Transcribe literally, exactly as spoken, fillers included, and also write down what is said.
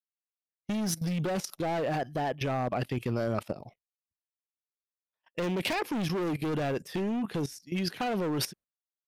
He's the best guy at that job, I think, in the N F L. And McCaffrey's really good at it, too, because he's kind of a receiver